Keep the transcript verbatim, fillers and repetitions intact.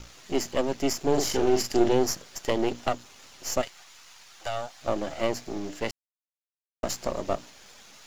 Its advertisement showing students standing upside down on their hands in fashion. Let's talk about